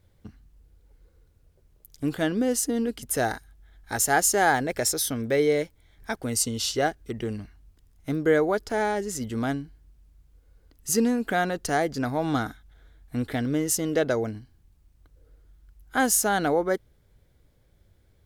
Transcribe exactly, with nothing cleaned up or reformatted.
Nkranmmasin no kita asase a ne kɛse som bɛyɛ akwansinhyia aduonu. Mbrɛ wɔtaa dze dzi dwuma no, dzin nkran no taa gyina hɔ ma nkranmmasin dadaw no. Ansaana wɔbɛ